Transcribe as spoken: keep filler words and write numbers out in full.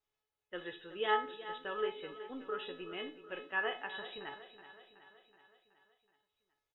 Els estudiants estableixen un procediment per cada assassinat.